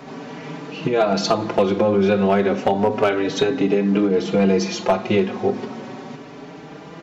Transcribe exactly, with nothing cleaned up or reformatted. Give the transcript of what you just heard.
Here are some possible reasons why the former Prime Minister didn't do as well as his party had hoped.